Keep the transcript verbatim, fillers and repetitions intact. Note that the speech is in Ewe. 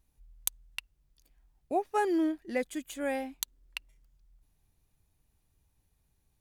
Woƒe nu le tsutsuɛ